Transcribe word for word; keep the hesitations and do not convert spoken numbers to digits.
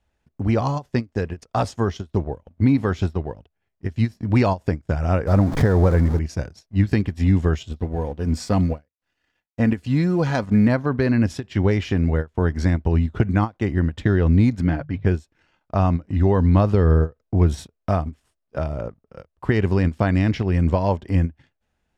We all think that it's us versus the world, me versus the world. If you, we all think that. I, I don't care what anybody says. You think it's you versus the world in some way. And if you have never been in a situation where, for example, you could not get your material needs met because um, your mother was um, uh, creatively and financially involved in